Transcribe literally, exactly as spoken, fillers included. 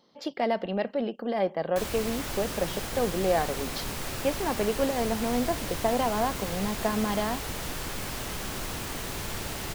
chica, la primera película de terror que vi fue Proyecto Blair Witch, que es una película de los noventa que está grabada con una cámara